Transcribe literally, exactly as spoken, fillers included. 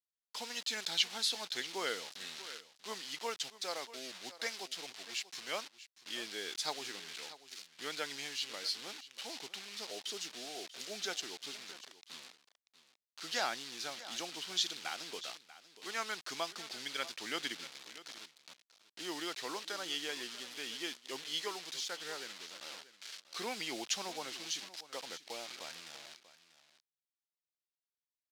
커뮤니티는 다시 활성화된 거예요. 음. 그럼 이걸 적자라고 못된 것처럼 보고 싶으면 이게 이제 사고실험이죠. 위원장님이 해주신 말씀은 서울교통공사가 없어지고 공공지하철이 없어지면 됩니다. 그게 아닌 이상 이 정도 손실은 나는 거다. 왜냐하면 그만큼 국민들한테 돌려드리고 있는 거니까. 이게 우리가 결론 때나 얘기할 얘기인데 이게 여기 이 결론부터 시작을 해야 되는 거잖아요. 그럼 이 오천억 원의 손실을 국가가 메꿔야 하는 거 아니냐.